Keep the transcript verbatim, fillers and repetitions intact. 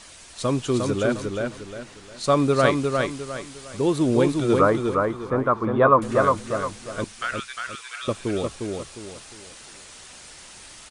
Some chose the left, the left, some the right, some the right. Those who went to the right, the right sent up a yellow, yellow, and of the war.